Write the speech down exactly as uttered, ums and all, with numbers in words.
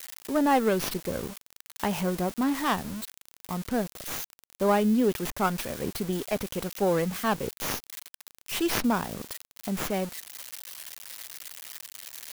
When I rose to go, I held out my hand, on purpose, though I knew it was contrary to the etiquette of foreign habits. She smiled and said,